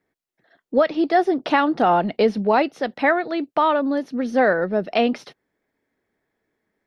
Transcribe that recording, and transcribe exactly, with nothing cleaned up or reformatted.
What he doesn't count on is White's apparently bottomless reserve of angst.